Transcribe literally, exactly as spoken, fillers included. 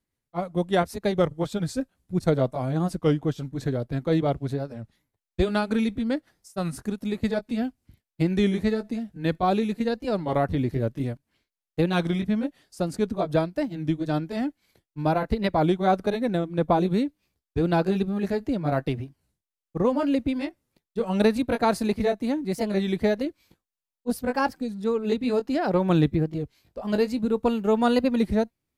क्योंकि आपसे कई बार क्वेश्चन इससे पूछा जाता है, यहाँ से कई क्वेश्चन पूछे जाते हैं, कई बार पूछे जाते हैं। देवनागरी लिपि में संस्कृत लिखी जाती है, हिंदी लिखी जाती है, नेपाली लिखी जाती है और मराठी लिखी जाती है। देवनागरी लिपि में संस्कृत को आप जानते हैं, हिंदी को जानते हैं, मराठी नेपाली को याद करेंगे, ने, नेपाली भी देवनागरी लिपि में लिखी जाती है, मराठी भी। रोमन लिपि में जो अंग्रेजी प्रकार से लिखी जाती है, जैसे अंग्रेजी लिखी जाती है उस प्रकार की जो लिपि होती है रोमन लिपि होती है। तो अंग्रेजी भी रोमन रोमन लिपि में लिखी जाती